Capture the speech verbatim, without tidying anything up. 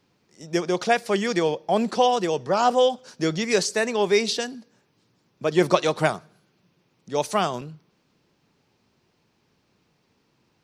They'll, they'll clap for you, they'll encore, they'll bravo, they'll give you a standing ovation, but you've got your crown. Your frown